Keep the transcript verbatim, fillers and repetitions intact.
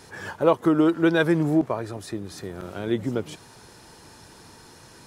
Alors que le, le navet nouveau, par exemple, c'est un légume absolu.